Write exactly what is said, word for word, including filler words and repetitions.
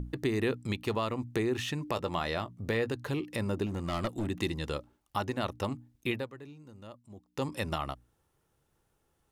പേര് മിക്കവാറും പേർഷ്യൻ പദമായ ബേദഖൽ എന്നതിൽ നിന്നാണ് ഉരുത്തിരിഞ്ഞത്, അതിനർത്ഥം ഇടപെടലിൽ നിന്ന് മുക്തം എന്നാണ്.